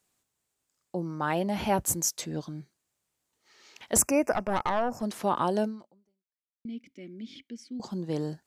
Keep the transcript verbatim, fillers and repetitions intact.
um meine Herzenstüren. Es geht aber auch und vor allem um den König, der mich besuchen will.